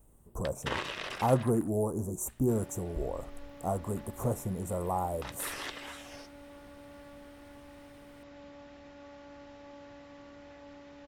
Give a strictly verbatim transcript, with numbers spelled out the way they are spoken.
Depression. Our great war is a spiritual war. Our great depression is our lives.